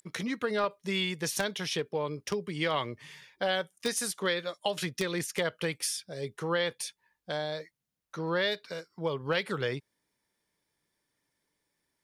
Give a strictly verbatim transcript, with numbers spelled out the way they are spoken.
Can you bring up the, the censorship on Toby Young? Uh, this is great. Obviously, Daily Skeptics, uh, great, uh, great, uh, well, regularly.